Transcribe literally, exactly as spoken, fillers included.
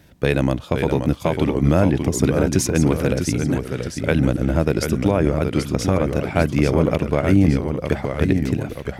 بينما انخفضت نقاط العمال لتصل إلى تسعة وثلاثين، علما أن هذا الاستطلاع يعد الخسارة الحادية والأربعين بحق الائتلاف.